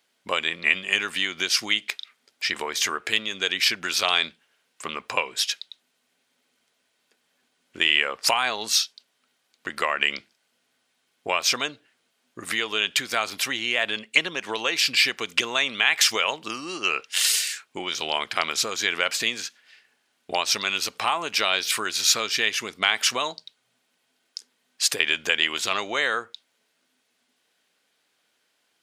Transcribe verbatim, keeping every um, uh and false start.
But in an interview this week, she voiced her opinion that he should resign from the post. The uh, files regarding Wasserman revealed that in two thousand three he had an intimate relationship with Ghislaine Maxwell, ugh, who was a longtime associate of Epstein's. Wasserman has apologized for his association with Maxwell, stated that he was unaware